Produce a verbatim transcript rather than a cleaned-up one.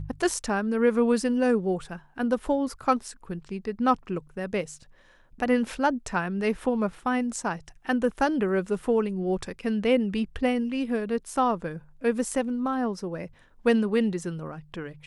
At this time the river was in low water, and the falls consequently did not look their best, but in flood time they form a fine sight, and the thunder of the falling water can then be plainly heard at Tsavo, over seven miles away, when the wind is in the right direction.